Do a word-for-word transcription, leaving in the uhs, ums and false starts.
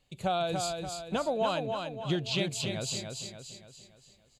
Because, because number one, number one you're jinxing us.